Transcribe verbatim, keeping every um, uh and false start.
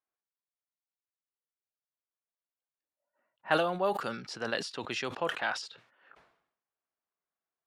Hello and welcome to the Let's Talk Azure podcast.